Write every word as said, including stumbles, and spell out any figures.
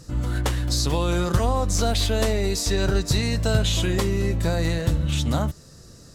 Свой рот за шеей сердито шикаешь на